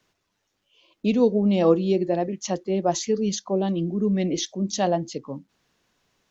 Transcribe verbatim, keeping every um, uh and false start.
Hiru gune horiek darabiltzate baserri eskolan ingurumen hezkuntza lantzeko.